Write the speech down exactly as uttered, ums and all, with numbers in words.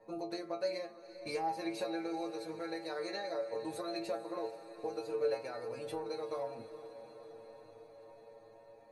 तुमको तो ये पता ही है कि यहाँ से रिक्शा ले लो, वो दस रुपए लेके आगे जाएगा और दूसरा रिक्शा पकड़ो वो दस रुपए लेके आगे वहीं छोड़ देगा। तो हम